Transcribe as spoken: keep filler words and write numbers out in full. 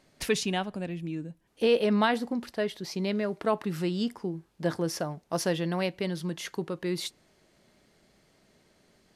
Te fascinava quando eras miúda? É, é mais do que um pretexto. O cinema é o próprio veículo da relação. Ou seja, não é apenas uma desculpa para eu existir.